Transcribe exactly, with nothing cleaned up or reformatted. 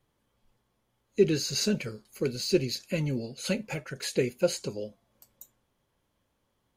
It is the centre for the city's annual Saint Patrick's Day festival.